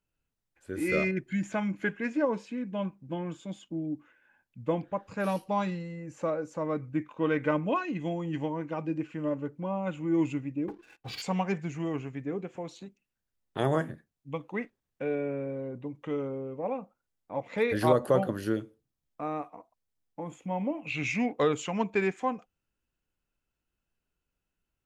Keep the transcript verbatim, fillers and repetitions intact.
C'est ça. Et puis, ça me fait plaisir aussi dans, dans le sens où, dans pas très longtemps, il- ça, ça va être des collègues à moi. Ils vont, ils vont regarder des films avec moi, jouer aux jeux vidéo. Parce que ça m'arrive de jouer aux jeux vidéo des fois aussi. Ah ouais? Donc, oui. Euh, donc, euh, voilà. Tu Après, joues à quoi comme avant, jeu? à- en ce moment, je joue euh, sur mon téléphone